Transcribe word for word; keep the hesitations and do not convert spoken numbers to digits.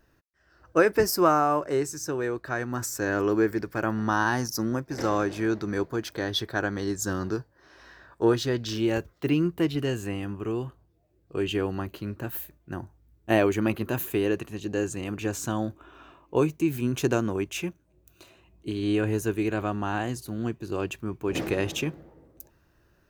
Oi, pessoal, esse sou eu, Caio Marcelo, bem-vindo para mais um episódio do meu podcast Caramelizando. Hoje é dia trinta de dezembro, hoje é uma quinta-feira, não, é, hoje é uma quinta-feira, trinta de dezembro, já são oito e vinte da noite e eu resolvi gravar mais um episódio pro meu podcast.